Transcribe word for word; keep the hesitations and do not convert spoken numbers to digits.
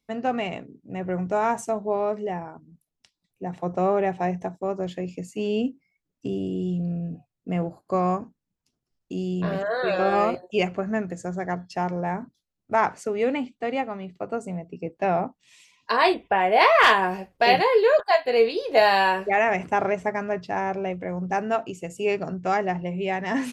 momento me, me preguntó, ah, ¿sos vos la, la fotógrafa de esta foto? Yo dije sí, y me buscó y me Ah, escribió y después me empezó a sacar charla. Va, subió una historia con mis fotos y me etiquetó. ay, pará, pará, Sí. loca, atrevida. Y ahora me está resacando charla y preguntando y se sigue con todas las lesbianas.